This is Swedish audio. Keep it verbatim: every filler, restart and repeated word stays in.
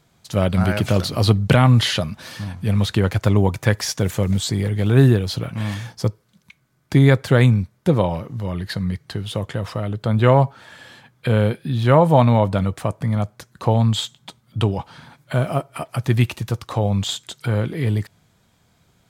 världen, Nej, vilket alltså, alltså branschen, mm. genom att skriva katalogtexter för museer och gallerier och sådär. Mm. Så att det tror jag inte var, var liksom mitt huvudsakliga skäl, utan jag, eh, jag var nog av den uppfattningen att konst då, eh, att det är viktigt att konst eh, är liksom